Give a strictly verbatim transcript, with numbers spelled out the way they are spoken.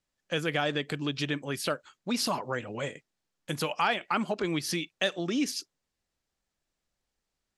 as a guy that could legitimately start. We saw it right away. And so I, I'm hoping we see at least